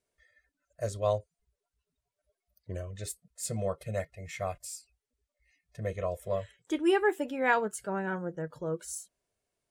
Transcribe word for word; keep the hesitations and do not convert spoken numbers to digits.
as well. You know, just some more connecting shots to make it all flow. Did we ever figure out what's going on with their cloaks?